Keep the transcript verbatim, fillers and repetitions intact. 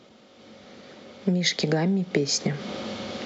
мишки гамми песня